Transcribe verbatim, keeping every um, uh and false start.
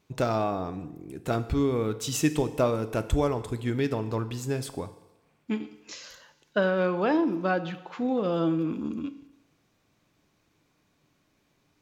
t'as, t'as un peu tissé ton, ta, ta toile, entre guillemets, dans, dans le business, quoi. Mmh. Euh, ouais, bah du coup, euh,